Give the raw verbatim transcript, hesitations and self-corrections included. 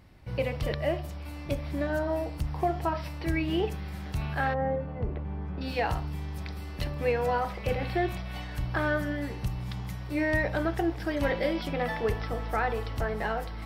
edited it. It's now quarter past three, and yeah, took me a while to edit it. Um, you're, I'm not going to tell you what it is, you're going to have to wait till Friday to find out.